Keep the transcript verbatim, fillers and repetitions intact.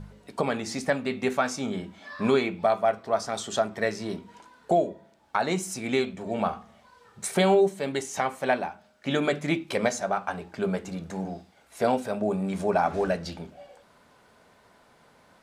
comme le système de défense ye no e Bavard trois cent soixante-treize ye ko ale sigile duguma fen o fen be sanfɛla la kilomètre kɛmɛ saba ani kilomètre duuru fen o fen bo niveau la bo la jigin